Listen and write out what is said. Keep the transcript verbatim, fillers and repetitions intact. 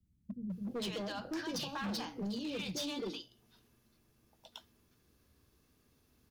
觉得科技发展一日千里。